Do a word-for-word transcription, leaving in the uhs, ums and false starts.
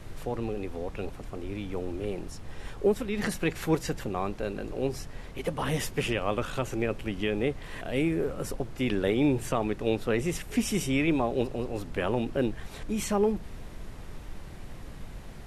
vorming en die wording van, van hierdie jong mens. Ons wil hierdie gesprek voortsit vanaand en, en ons het 'n baie spesiale gas in die ateljee, nee. Hy is op die lyn saam met ons. So hy is fisies hierdie, maar ons ons, ons bel hom in. U sal hom